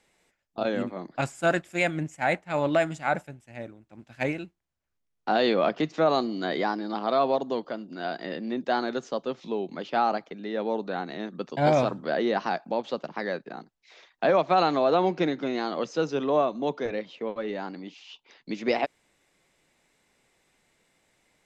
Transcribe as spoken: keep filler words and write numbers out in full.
ايوه دي فاهم. اثرت فيا من ساعتها والله، مش عارف انساها له، انت متخيل؟ ايوه اكيد فعلا، يعني نهرها برضه كان ان انت يعني لسه طفل، ومشاعرك اللي هي برضه يعني ايه بتتاثر اه. باي حاجه، بابسط الحاجات يعني. ايوه فعلا، هو ده ممكن يكون يعني استاذ اللي هو مكره شويه، يعني مش مش بيحب